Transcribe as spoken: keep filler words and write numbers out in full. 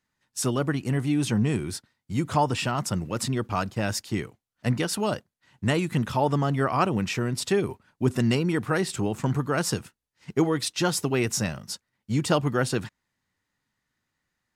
Celebrity interviews or news, you call the shots on what's in your podcast queue. And guess what? Now you can call them on your auto insurance too, with the Name Your Price tool from Progressive. It works just the way it sounds. You tell Progressive